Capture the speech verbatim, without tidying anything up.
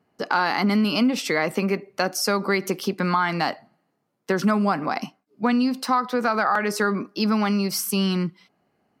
uh, and in the industry. I think it, that's so great to keep in mind that there's no one way. When you've talked with other artists, or even when you've seen